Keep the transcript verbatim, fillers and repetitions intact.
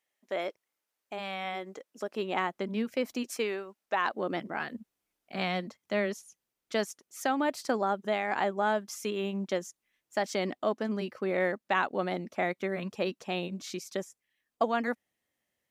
bit and looking at the New fifty-two Batwoman run. And there's just so much to love there. I loved seeing just such an openly queer Batwoman character in Kate Kane. She's just a wonderful